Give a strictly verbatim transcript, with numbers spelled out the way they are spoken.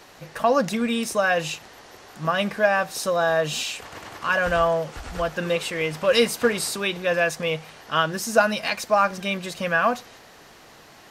Call of Duty slash Minecraft slash I don't know what the mixture is, but it's pretty sweet if you guys ask me. Um, this is on the Xbox. Game just came out.